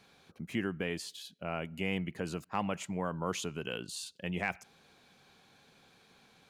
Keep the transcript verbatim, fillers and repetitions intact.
computer-based uh, game because of how much more immersive it is. And you have to